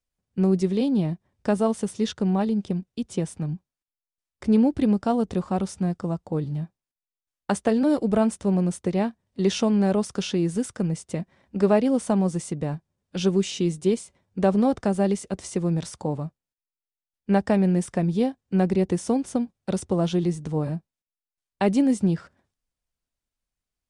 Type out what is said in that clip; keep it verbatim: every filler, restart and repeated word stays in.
На удивление, казался слишком маленьким и тесным. К нему примыкала трехъярусная колокольня. Остальное убранство монастыря, лишенное роскоши и изысканности, говорило само за себя. Живущие здесь давно отказались от всего мирского. На каменной скамье, нагретой солнцем, расположились двое. Один из них,